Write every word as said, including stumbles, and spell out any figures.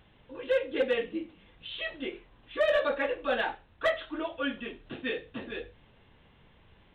O yüzden geberdin. Şimdi şöyle bakalım bana. Kaç kilo öldün? Püfü püfü.